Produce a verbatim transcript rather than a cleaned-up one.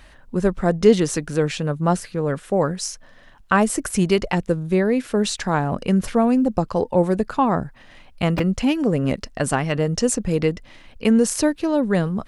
With a prodigious exertion of muscular force, I succeeded at the very first trial in throwing the buckle over the car and entangling it, as I had anticipated, in the circular rim